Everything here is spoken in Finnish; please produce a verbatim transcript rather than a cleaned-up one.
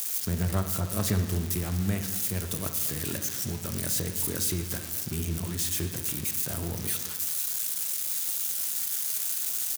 Meidän rakkaat asiantuntijamme kertovat teille muutamia seikkoja siitä, mihin olisi syytä kiinnittää huomiota.